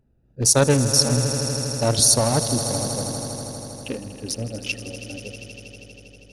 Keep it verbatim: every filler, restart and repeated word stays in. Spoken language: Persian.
پسر انسان در ساعتی فردا که انتظارش را ندارد.